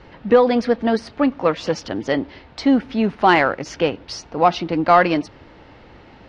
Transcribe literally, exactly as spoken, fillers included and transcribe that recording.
buildings with no sprinkler systems and too few fire escapes. The Washington Guardian's